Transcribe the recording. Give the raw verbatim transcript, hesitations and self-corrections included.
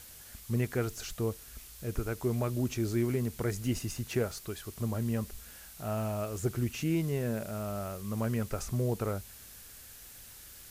Мне кажется, что это такое могучее заявление про здесь и сейчас, то есть вот на момент а, заключения, а, на момент осмотра.